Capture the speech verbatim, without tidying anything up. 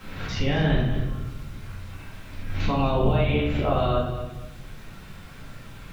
Yan. Mga white uh,